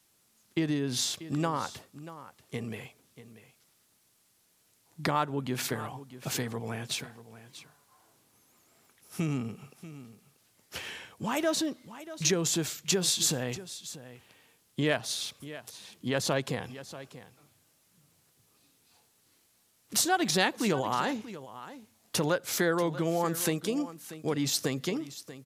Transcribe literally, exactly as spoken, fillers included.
It is it not, is not in me. In me. God will give Pharaoh will give a favorable answer. Favorable answer. Hmm. hmm. Why doesn't, Why doesn't Joseph just Joseph say, just say, yes, yes, yes, I can. Yes, I can. It's not exactly, it's not a, lie exactly a lie to let Pharaoh, to let go, Pharaoh on thinking, go on thinking what he's thinking. What he's thinking.